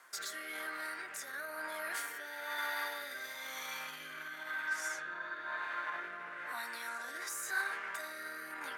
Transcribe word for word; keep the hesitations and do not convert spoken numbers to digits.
When you lose something you